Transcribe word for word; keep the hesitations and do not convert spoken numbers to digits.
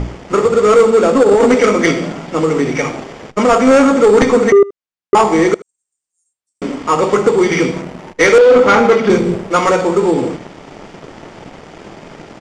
നൃത്തത്തിന് വേറെ ഒന്നുമില്ല. അത് ഓർമ്മിക്കണമെങ്കിൽ നമ്മൾ ഇവിടെ ഇരിക്കണം. നമ്മൾ അതിവേഗത്തിൽ ഓടിക്കൊണ്ടിരിക്കും. ആ വേഗം അകപ്പെട്ടു പോയിരിക്കും. ഏതോ ഒരു ഹാൻഡ് ബെൽറ്റ് നമ്മളെ കൊണ്ടുപോകുന്നു.